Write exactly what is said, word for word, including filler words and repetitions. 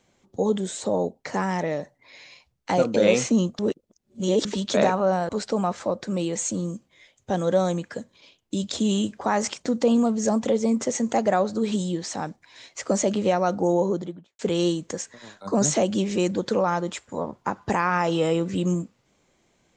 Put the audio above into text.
Pôr do sol, cara. Aí, Também. assim, eu vi que dava, postou uma foto meio assim, panorâmica, e que quase que tu tem uma visão trezentos e sessenta graus do Rio, sabe? Você consegue ver a Lagoa Rodrigo de Freitas, uhum. consegue ver do outro lado, tipo, a praia. Eu vi